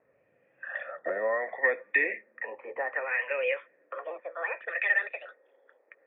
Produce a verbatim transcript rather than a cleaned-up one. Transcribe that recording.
Ayo wankubadde ntiitaata wange oyo ogenze bwe wala tumuleka lwa museveni